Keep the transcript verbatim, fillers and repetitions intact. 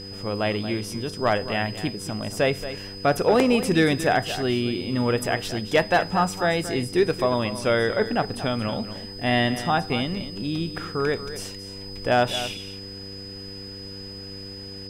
for later use, and just write it down, keep it somewhere safe. But all you need to do in, to actually, in order to actually get that passphrase is do the following. So open up a terminal and type in ecrypt dash